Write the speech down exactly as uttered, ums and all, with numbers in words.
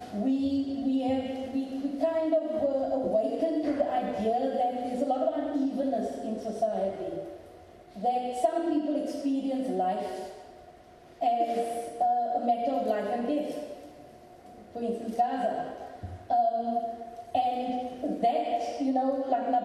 we we have we, we kind of were awakened to the idea that there's a lot of unevenness in society, that some people experience life as uh, a matter of life and death. For instance, Gaza. Um, and that, you know, like